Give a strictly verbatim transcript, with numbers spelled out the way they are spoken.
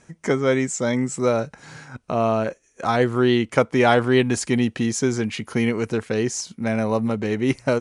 Because when he sings the uh, Ivory, cut the ivory into skinny pieces and she clean it with her face. Man, I love my baby.